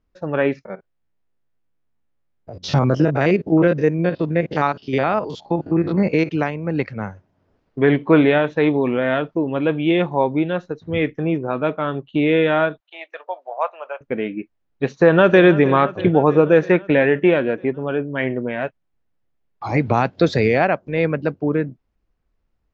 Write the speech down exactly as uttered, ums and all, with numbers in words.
Summarise कर। अच्छा मतलब भाई पूरे दिन में तुमने क्या किया उसको पूरी तुम्हें एक लाइन में लिखना है। बिल्कुल यार, सही बोल रहा है यार तू। मतलब ये हॉबी ना सच में इतनी ज्यादा काम की है यार कि तेरे को बहुत मदद करेगी। जिससे ना तेरे दिमाग की बहुत ज्यादा ऐसे क्लैरिटी आ जाती है तुम्हारे माइंड में यार। भाई बात तो सही है यार, अपने मतलब पूरे